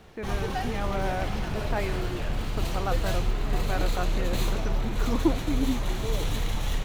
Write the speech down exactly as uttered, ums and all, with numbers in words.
które miały zwyczaju co dwa lata robić deklaratację pracowników.